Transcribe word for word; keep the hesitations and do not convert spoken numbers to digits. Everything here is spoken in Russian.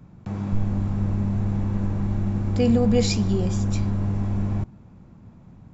ты любишь есть